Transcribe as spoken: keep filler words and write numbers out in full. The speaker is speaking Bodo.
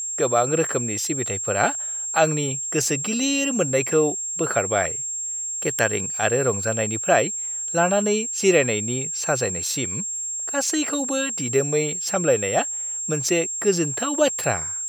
गोबां रोखोमनि सिबिथाइफोरा आंनि गोसो गिलिर मोन्नायखौ बोखारबाय, केटारिं आरो रंजानायनिफ्राय लानानै जिरायनायनि साजायनायसिम, गासैखौबो दिदोमै सामलायनाया मोनसे गोजोनथाव बाथ्रा।